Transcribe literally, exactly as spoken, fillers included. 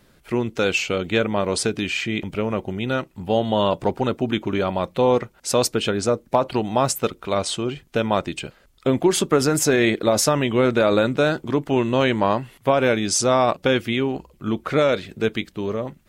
Frunteș, German, Rosetti și împreună cu mine vom propune publicului amator sau specializat patru masterclass-uri tematice. În cursul prezenței la San Miguel de Allende, grupul Noima va realiza pe viu lucrări de pictură